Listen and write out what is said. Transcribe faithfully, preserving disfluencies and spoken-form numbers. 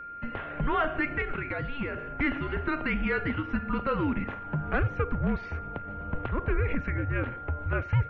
No acepten regalías. Es una estrategia de los explotadores. Alza tu voz. No te dejes engañar. Naciste